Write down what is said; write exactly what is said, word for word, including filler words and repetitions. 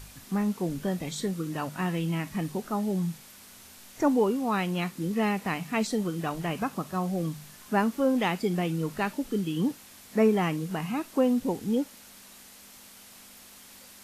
mang cùng tên tại sân vận động Arena thành phố Cao Hùng. Trong buổi hòa nhạc diễn ra tại hai sân vận động Đài Bắc và Cao Hùng, Vạn Phương đã trình bày nhiều ca khúc kinh điển. Đây là những bài hát quen thuộc nhất